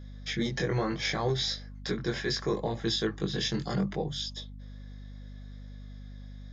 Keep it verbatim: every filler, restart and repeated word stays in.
Schwieterman-Schauss took the fiscal officer position unopposed.